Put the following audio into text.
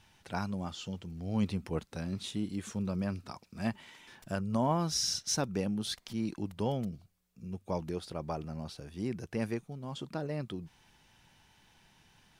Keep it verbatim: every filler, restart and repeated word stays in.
entrar num assunto muito importante e fundamental, né? Nós sabemos que o dom no qual Deus trabalha na nossa vida tem a ver com o nosso talento.